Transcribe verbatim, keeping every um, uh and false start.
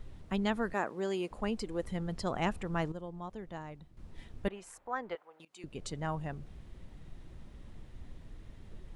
I never got really acquainted with him until after my little mother died, but he's splendid when you do get to know him.